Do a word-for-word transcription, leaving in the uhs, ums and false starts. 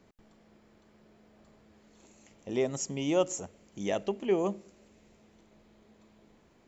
лена смеется я туплю